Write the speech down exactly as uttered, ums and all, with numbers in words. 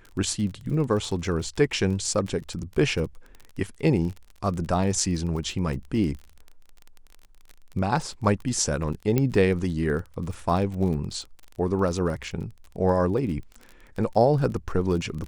received universal jurisdiction subject to the bishop, if any, of the diocese in which he might be. Mass might be said on any day of the year of the Five Wounds, or the Resurrection, or Our Lady, and all had the privilege of the